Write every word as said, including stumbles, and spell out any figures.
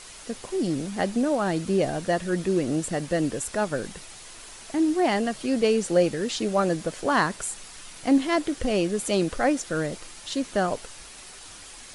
The queen had no idea that her doings had been discovered, and when, a few days later, she wanted the flax, and had to pay the same price for it, she felt